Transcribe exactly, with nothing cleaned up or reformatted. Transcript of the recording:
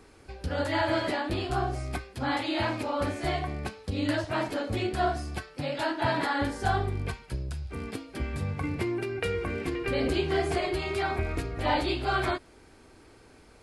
Rodeado de amigos, María José y los pastorcitos que cantan al son. Bendito ese niño que allí conoce.